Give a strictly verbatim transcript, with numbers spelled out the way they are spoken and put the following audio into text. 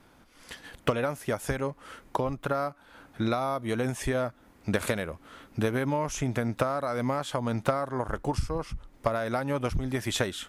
Tolerancia cero contra la violencia de género. Debemos intentar además aumentar los recursos para el año dos mil dieciséis.